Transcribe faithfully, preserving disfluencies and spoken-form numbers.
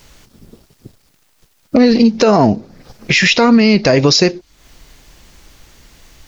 Mas então, justamente, aí você